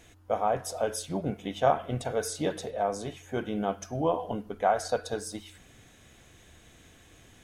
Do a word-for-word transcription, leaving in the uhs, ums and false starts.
Bereits als Jugendlicher interessierte er sich für die Natur und begeisterte sich